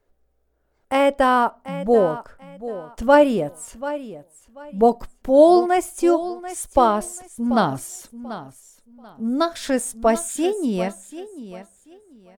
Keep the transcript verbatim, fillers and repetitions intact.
Это Бог, Творец. Бог полностью спас нас. Наше спасение